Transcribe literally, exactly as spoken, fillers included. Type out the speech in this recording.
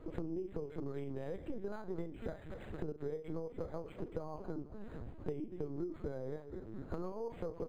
some new ultramarine there. It gives an added interest to the bridge and also helps to darken the, the roof area. And I've also got